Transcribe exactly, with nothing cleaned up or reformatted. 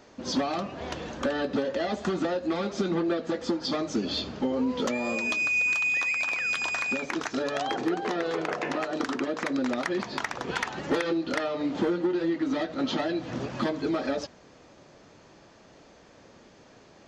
Und zwar äh, der erste seit neunzehnhundertsechsundzwanzig. Und ähm, das ist äh, auf jeden Fall mal eine bedeutsame Nachricht. Und ähm, vorhin wurde ja hier gesagt, anscheinend kommt immer erst